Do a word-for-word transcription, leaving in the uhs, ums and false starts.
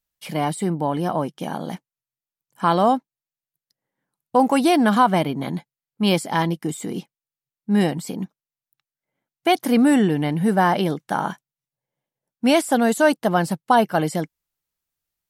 Kireä symbolia oikealle. Halo? Onko Jenna Haverinen? Miesääni kysyi. Myönsin. Petri Myllynen, hyvää iltaa. Mies sanoi soittavansa paikalliselta